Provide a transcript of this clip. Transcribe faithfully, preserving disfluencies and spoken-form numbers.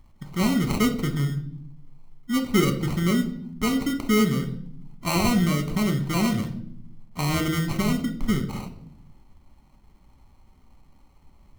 Then the citizen, nuclear basic service, and no current drama, and an enchanted prince.